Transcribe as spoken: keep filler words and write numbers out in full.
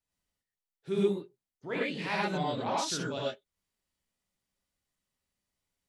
who Brady had them on the roster, but